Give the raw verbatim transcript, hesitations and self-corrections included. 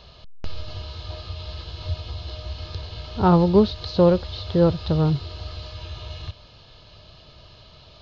август сорок четвертого